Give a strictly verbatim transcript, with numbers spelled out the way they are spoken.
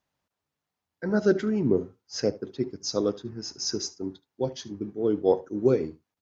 "Another dreamer," said the ticket seller to his assistant, watching the boy walk away.